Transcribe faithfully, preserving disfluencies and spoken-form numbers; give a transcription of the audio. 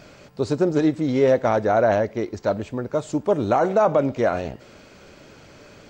तो सितम ज़रीफ़ी ये है, कहा जा रहा है कि इस्टेब्लिशमेंट का सुपर लाडला बन के आए हैं।